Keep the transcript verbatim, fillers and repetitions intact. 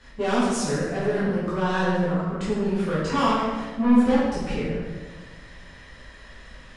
The officer, evidently glad of an opportunity for a talk, moved up to Peer.